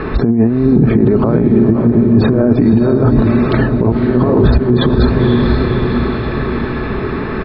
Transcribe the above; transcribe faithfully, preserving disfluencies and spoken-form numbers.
مستمعين في لقاء ساعة إجابة وهو اللقاء السادس.